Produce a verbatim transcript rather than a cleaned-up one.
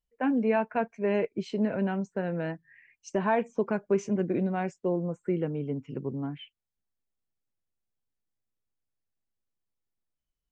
gerçekten liyakat ve işini önemseme, işte her sokak başında bir üniversite olmasıyla mı ilintili bunlar?